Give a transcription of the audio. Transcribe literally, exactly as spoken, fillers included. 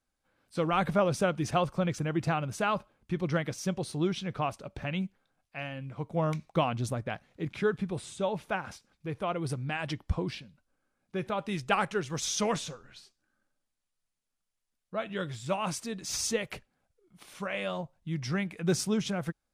So Rockefeller set up these health clinics in every town in the South. People drank a simple solution. It cost a penny, and hookworm gone just like that. It cured people so fast, they thought it was a magic potion. They thought these doctors were sorcerers. Right? You're exhausted, sick, frail. You drink the solution. I forget.